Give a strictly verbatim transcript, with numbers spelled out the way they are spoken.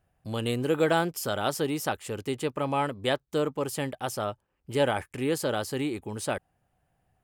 मनेन्द्रगढांत सरासरी साक्षरतेचें प्रमाण ब्यात्तर परसेंट आसा, जें राष्ट्रीय सरासरी एकुणसाठ.